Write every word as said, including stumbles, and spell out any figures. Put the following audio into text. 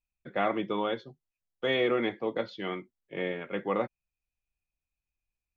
acercarme y todo eso, pero en esta ocasión, eh, ¿recuerdas